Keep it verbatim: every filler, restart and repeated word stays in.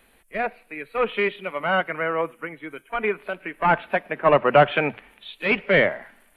Yes, the Association of American Railroads brings you the twentieth Century Fox Technicolor production, State Fair.